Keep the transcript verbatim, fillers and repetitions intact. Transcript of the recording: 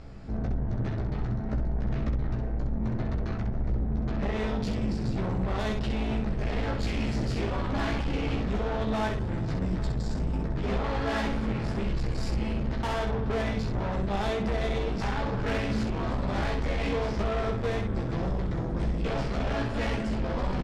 Hail Jesus, you're my King. Hail Jesus, you're my King. Your life brings me to sing. Your life brings me to sing. I will praise you all my days. I will praise you all my days. You're perfect in all your ways. You're perfect in all